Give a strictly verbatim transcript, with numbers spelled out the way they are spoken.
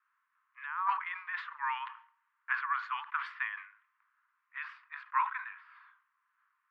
Now in this world, as a result of sin, is, is brokenness.